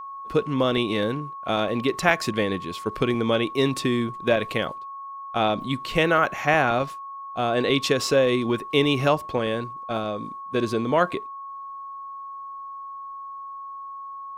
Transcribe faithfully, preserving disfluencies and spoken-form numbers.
putting money in uh, and get tax advantages for putting the money into that account. Um, you cannot have uh, an H S A with any health plan um, that is in the market.